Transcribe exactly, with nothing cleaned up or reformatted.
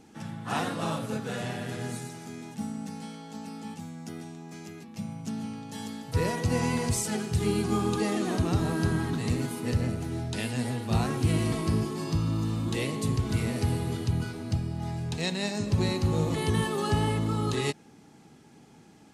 I love the Bears. Verde es el trigo del amanecer en el valle de tu piel, en el hueco